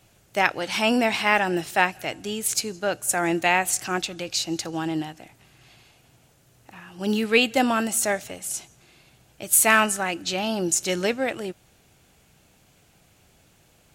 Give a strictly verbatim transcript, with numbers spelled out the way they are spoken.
that would hang their hat on the fact that these two books are in vast contradiction to one another. Uh, when you read them on the surface, it sounds like James deliberately